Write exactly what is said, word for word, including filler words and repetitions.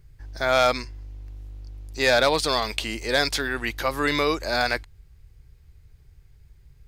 Um, yeah, that was the wrong key. It entered the recovery mode, and I